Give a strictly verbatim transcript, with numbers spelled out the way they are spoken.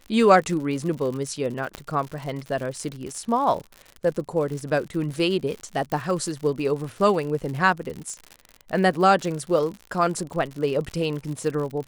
You are too reasonable, monsieur, not to comprehend that our city is small, that the court is about to invade it, that the houses will be overflowing with inhabitants, and that lodgings will, consequently, obtain considerable